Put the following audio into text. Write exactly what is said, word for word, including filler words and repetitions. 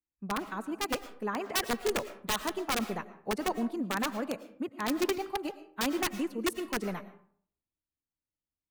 ᱵᱟᱝ ᱟᱥ ᱞᱮᱠᱟᱜᱮ ᱠᱞᱟᱭᱮᱱᱴ ᱟᱨ ᱩᱠᱤᱞ ᱫᱚ ᱰᱟᱦᱟᱨ ᱠᱤᱱ ᱯᱟᱨᱚᱢ ᱠᱮᱫᱟ ᱚᱡᱮ ᱫᱚ ᱩᱱᱠᱤᱱ ᱵᱟᱱᱟ ᱦᱚᱲᱜᱮ ᱢᱤᱫ ᱟᱹᱭᱤᱱᱡᱤᱵᱤ ᱴᱷᱮᱱ ᱠᱷᱚᱱᱜᱮ ᱟᱹᱭᱤᱱ ᱨᱮᱱᱟᱜ ᱫᱤᱥ ᱦᱩᱫᱤᱥ ᱠᱤᱱ ᱠᱷᱚᱡ ᱞᱮᱱᱟ।